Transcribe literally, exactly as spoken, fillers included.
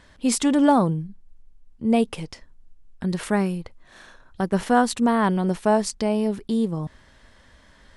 He stood alone, naked and afraid, like the first man on the first day of evil.